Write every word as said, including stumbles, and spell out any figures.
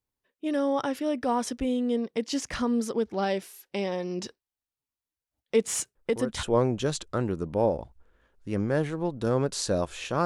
You know, I feel like gossiping and it just comes with life, and it's it's a Where it t- swung just under the ball. The immeasurable dome itself shot